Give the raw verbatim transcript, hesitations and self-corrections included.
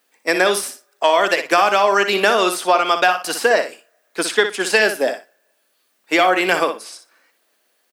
And those are that God already knows what I'm about to say, because Scripture says that. He already knows.